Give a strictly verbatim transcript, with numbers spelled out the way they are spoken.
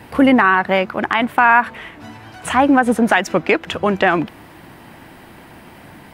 Kulinarik und einfach zeigen, was es in Salzburg gibt. Und der